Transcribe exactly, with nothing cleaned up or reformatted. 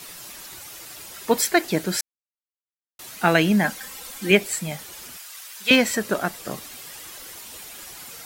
V podstatě to se ale jinak, věcně. Děje se to a to.